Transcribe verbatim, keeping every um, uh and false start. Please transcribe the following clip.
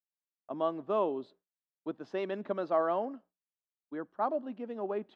among those with the same income as our own, we are probably giving away